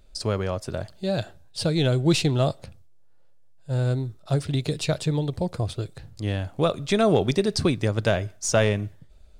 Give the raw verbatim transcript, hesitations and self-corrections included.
to where we are today. Yeah. So, you know, wish him luck. Um, hopefully you get to chat to him on the podcast, Luke. Yeah. Well, do you know what? We did a tweet the other day saying